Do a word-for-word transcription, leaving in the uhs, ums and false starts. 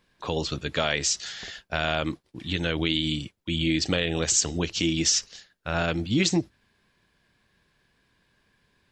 calls with the guys. Um, you know, we we use mailing lists and wikis. Um, using